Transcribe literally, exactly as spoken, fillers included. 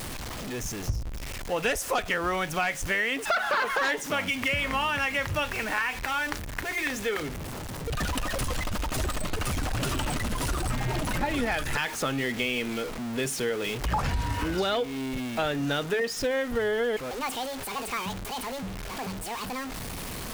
This is... Well, this fucking ruins my experience. The first fucking game on, I get fucking hacked on. Look at this dude. How do you have hacks on your game this early? Well, mm. another server. You know what's crazy? So I got this car, right? I didn't tell you. I put like zero ethanol.